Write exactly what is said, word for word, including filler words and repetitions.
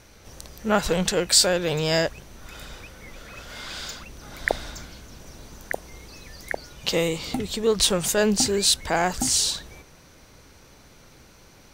Nothing too exciting yet. Okay, we can build some fences, paths.